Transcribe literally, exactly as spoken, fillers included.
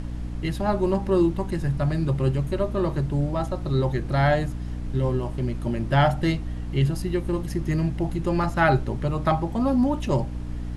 Esos son algunos productos que se están vendiendo, pero yo creo que lo que tú vas a tra- lo que traes, lo, lo que me comentaste, eso sí yo creo que sí tiene un poquito más alto, pero tampoco no es mucho.